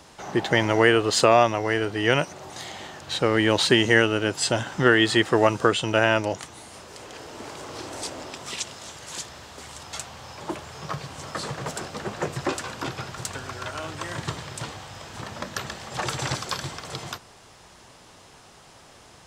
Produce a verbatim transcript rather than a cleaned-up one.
between the weight of the saw and the weight of the unit. So you'll see here that it's uh, very easy for one person to handle.